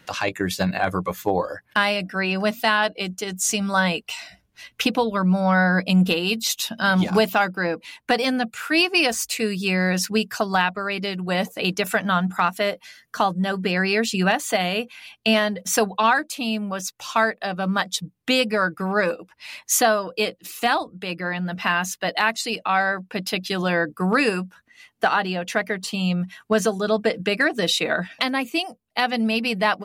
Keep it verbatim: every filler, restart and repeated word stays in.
the hikers than ever before. I agree with that. It did seem like people were more engaged um, yeah. with our group. But in the previous two years, we collaborated with a different nonprofit called No Barriers U S A. And so our team was part of a much bigger group. So it felt bigger in the past, but actually our particular group, the Audio Trekker team, was a little bit bigger this year. And I think, Evan, maybe that